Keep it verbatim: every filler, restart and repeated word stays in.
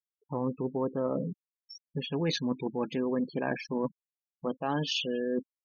从读博的就是为什么读博这个问题来说，我当时